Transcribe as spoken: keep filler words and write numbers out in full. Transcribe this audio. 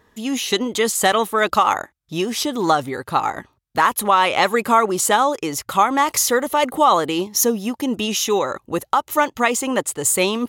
You shouldn't just settle for a car. You should love your car. That's why every car we sell is CarMax certified quality, so you can be sure with upfront pricing that's the same